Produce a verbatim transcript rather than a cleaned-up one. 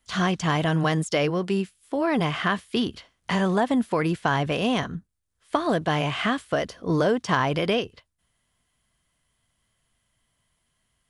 High tide on Wednesday will be four and a half feet at eleven forty-five a m, followed by a half foot low tide at eight.